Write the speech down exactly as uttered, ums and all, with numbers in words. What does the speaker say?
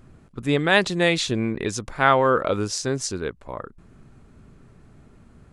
But the imagination is a power of the sensitive part.